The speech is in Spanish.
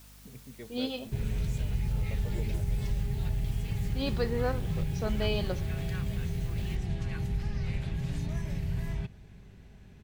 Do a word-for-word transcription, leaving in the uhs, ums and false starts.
¿Qué fue? Sí, sí, pues esos son de los